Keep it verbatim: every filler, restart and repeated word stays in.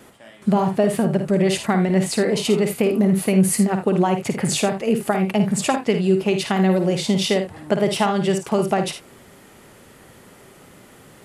The office of the British Prime Minister issued a statement saying Sunak would like to construct a frank and constructive U K China relationship, but the challenges posed by China